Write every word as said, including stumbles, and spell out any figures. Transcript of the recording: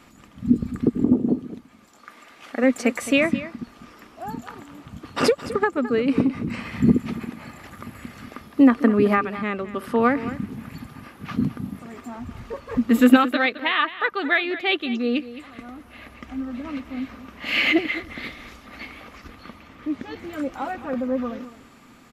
Are there ticks here? Probably. Nothing we haven't handled before. This is not the right path. Brooklyn, where are you taking me? I've never been on this one. We should be on the other side of the river.